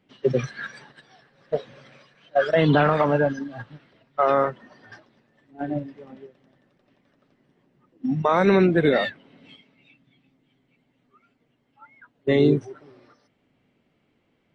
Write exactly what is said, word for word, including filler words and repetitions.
ईंधनों का मजा नहीं है। हाँ मान मंदिर का नहीं